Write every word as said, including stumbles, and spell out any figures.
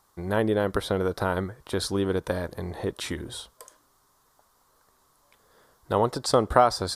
ninety-nine percent of the time, just leave it at that and hit choose. Now once it's done processing,